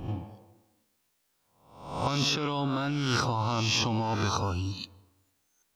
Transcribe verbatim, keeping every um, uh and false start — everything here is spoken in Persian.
آنچه را من می‌خواهم شما بخواهید.